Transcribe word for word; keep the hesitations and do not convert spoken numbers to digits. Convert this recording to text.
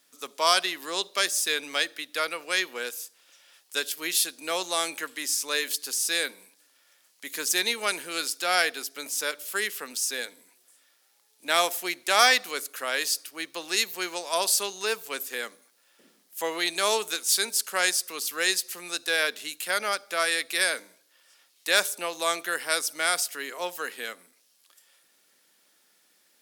the body ruled by sin might be done away with, that we should no longer be slaves to sin, because anyone who has died has been set free from sin. Now, if we died with Christ, we believe we will also live with him. For we know that since Christ was raised from the dead, he cannot die again. Death no longer has mastery over him.